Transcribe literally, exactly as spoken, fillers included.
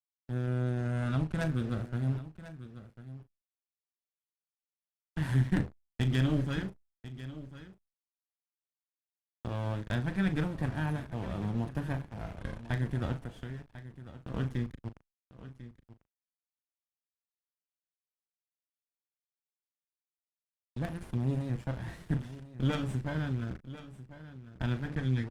آه، انا ممكن اهبط بقى فاهم، انا ممكن اهبط بقى فاهم. الجنوبي طيب، الجنوبي طيب. اه انا فاكر الجنوبي كان اعلى او أو مرتفع، آه، حاجه كده اكتر شويه، حاجه كده اكتر، قلت يمكن، قلت يمكن. لا لسه، ما هي هي شرق. لا بس فعلا، لا بس فعلا انا فاكر ان